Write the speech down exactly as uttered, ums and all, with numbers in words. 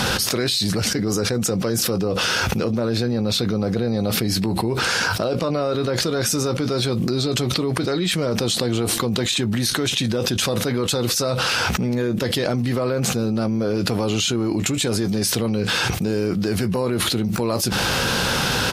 streścić, dlatego zachęcam Państwa do odnalezienia naszego nagrania na Facebooku. Ale pana redaktora chcę zapytać o rzecz, o którą pytaliśmy, a też także w kontekście bliskości daty czwartego czerwca. Takie ambiwalentne nam towarzyszyły uczucia. Z jednej strony wybory, w którym Polacy